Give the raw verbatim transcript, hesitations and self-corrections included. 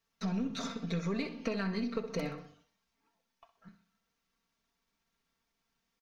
En outre, de voler tel un hélicoptère.